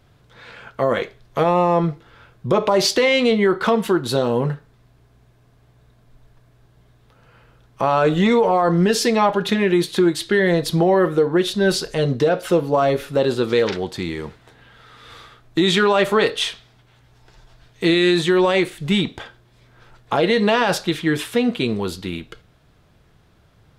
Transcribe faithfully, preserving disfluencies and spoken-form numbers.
All right. Um, but by staying in your comfort zone, uh, you are missing opportunities to experience more of the richness and depth of life that is available to you. Is your life rich? Is your life deep? I didn't ask if your thinking was deep.